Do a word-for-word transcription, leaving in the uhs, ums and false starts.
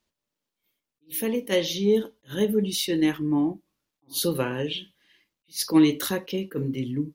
Il fallait agir révolutionnairement, en sauvages, puisqu'on les traquait comme des loups.